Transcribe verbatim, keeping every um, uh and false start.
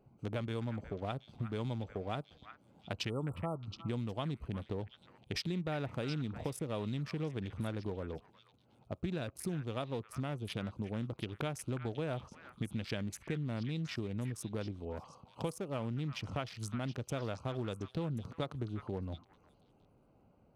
וגם ביום המחרת, ביום המחרת, עד שיום אחד, יום נורא מבחינתו, השלים בעל החיים עם חוסר האונים שלו ונכנע לגורלו. הפיל העצום ורב העוצמה הזה שאנחנו רואים בקרקס לא בורח, מפני שהמסכן מאמין שהוא אינו מסוגל לברוח. חוסר האונים שחש זמן קצר לאחר הולדתו נחקק בזיכרונו.